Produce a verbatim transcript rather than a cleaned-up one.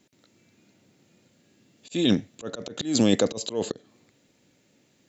фильм про катаклизмы и катастрофы